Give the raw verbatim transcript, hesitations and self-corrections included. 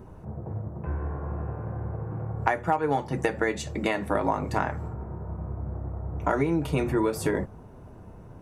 I probably won't take that bridge again for a long time. Irene came through Worcester